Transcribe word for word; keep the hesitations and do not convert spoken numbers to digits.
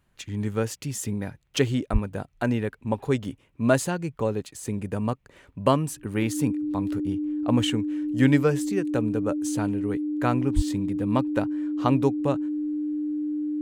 ꯌꯨꯅꯤꯚꯔꯁꯤꯇꯤꯁꯤꯡꯅ ꯆꯍꯤ ꯑꯃꯗ ꯑꯅꯤꯔꯛ ꯃꯈꯣꯏꯒꯤ ꯃꯁꯥꯒꯤ ꯀꯣꯂꯦꯖꯁꯤꯡꯒꯤꯗꯃꯛ ꯕꯝꯞꯁ ꯔꯦꯁꯁꯤꯡ ꯄꯥꯡꯊꯣꯛꯏ ꯑꯃꯁꯨꯡ ꯌꯨꯅꯤꯚꯔꯁꯤꯇꯤꯗ ꯇꯝꯗꯕ ꯁꯥꯟꯅꯔꯣꯏ ꯀꯥꯡꯂꯨꯞꯁꯤꯡꯒꯤꯗꯃꯛꯇ ꯍꯥꯡꯗꯣꯛꯄ